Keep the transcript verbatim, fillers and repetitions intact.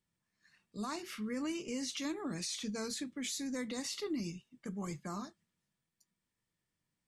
Life really is generous to those who pursue their destiny, the boy thought.